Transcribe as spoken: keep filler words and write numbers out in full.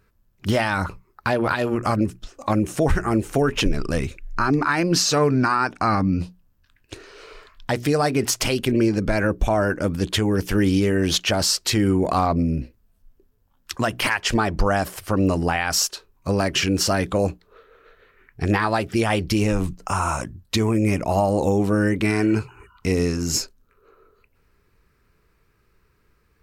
Yeah, I, I would, un, unfor- unfortunately. I'm, I'm so not, um, I feel like it's taken me the better part of the two or three years just to, um, like catch my breath from the last election cycle. And now like the idea of, uh, doing it all over again is